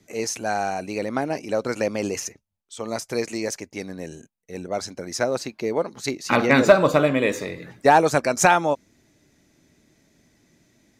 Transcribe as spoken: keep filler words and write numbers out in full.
es la liga alemana y la otra es la M L S. Son las tres ligas que tienen el, el V A R centralizado, así que bueno, pues sí. Si alcanzamos el, a la M L S. Ya los alcanzamos.